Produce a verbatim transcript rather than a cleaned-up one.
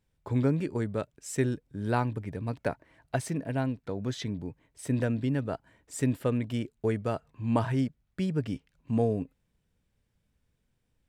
ꯈꯨꯡꯒꯪꯒꯤ ꯑꯣꯏꯕ ꯁꯤꯜ ꯂꯥꯡꯕꯒꯤꯗꯃꯛꯇ ꯑꯁꯤꯟ ꯑꯔꯥꯡ ꯇꯧꯕꯁꯤꯡꯕꯨ ꯁꯤꯟꯗꯝꯕꯤꯅꯕ ꯁꯤꯟꯐꯝꯒꯤ ꯑꯣꯏꯕ ꯃꯍꯩ ꯄꯤꯕꯒꯤ ꯃꯑꯣꯡ